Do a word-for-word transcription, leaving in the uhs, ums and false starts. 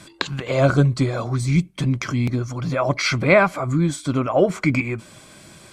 Während der Hussitenkriege wurde der Ort schwer verwüstet und aufgegeben.